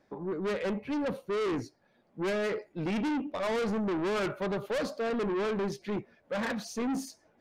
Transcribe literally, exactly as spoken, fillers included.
we're entering a phase where leading powers in the world, for the first time in world history, perhaps since